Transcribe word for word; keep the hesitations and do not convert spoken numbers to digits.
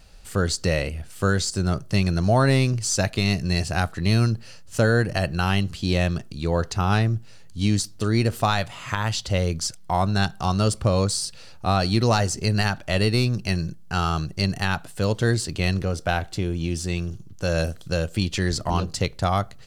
first day. First in the thing in the morning, second in this afternoon, third at nine p.m. your time. Use three to five hashtags on that on those posts. Uh, utilize in-app editing and um, in-app filters. Again, goes back to using the the features on TikTok